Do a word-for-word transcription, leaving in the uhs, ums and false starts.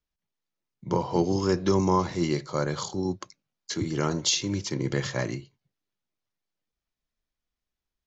با حقوق دو ماه یه کار خوب تو ایران چی میتونی بخری؟